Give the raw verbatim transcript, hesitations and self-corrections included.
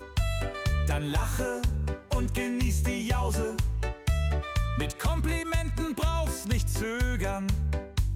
Dann lache und genieß die Jause. Mit Komplimenten brauchst nicht zögern.